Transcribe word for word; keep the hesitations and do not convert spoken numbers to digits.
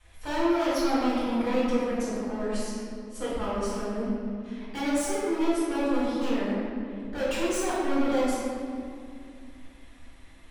Five minutes won't make any great difference, of course, said Polly slowly, and it's seven minutes later here, but Teresa upbraided us